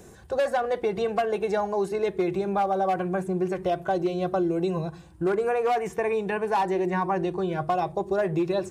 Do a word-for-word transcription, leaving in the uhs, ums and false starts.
तो गाइस हमने पेटीएम पर लेके जाऊंगा, उसी लिए पेटीएम वाला बटन पर सिंपल से टैप कर दिया। यहाँ पर लोडिंग होगा, लोडिंग होने के बाद इस तरह का इंटरफेस आ जाएगा, जहाँ पर देखो यहाँ पर आपको पूरा डिटेल्स